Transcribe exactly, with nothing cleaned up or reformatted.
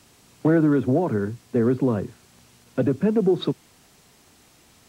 Where there is water, there is life. A dependable solution.